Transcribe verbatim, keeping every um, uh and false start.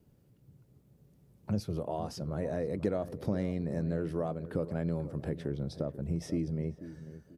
This was awesome. I, I get off the plane, and there's Robin Cook, and I knew him from pictures and stuff, and he sees me.